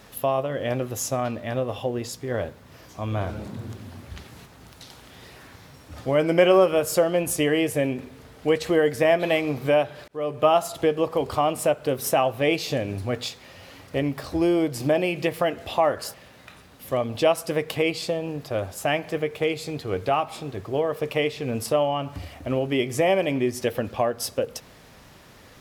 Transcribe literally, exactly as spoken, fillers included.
Father, and of the Son, and of the Holy Spirit. Amen. Amen. We're in the middle of a sermon series in which we're examining the robust biblical concept of salvation, which includes many different parts, from justification to sanctification to adoption to glorification and so on. And we'll be examining these different parts, but